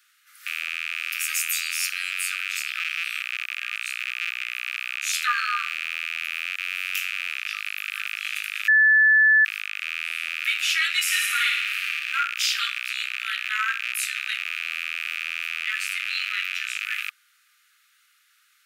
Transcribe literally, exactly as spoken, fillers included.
Dieses Tier spielt so richtig auf mir. Stark. Make sure this is like not chunky, but not too like. It has to be like just right.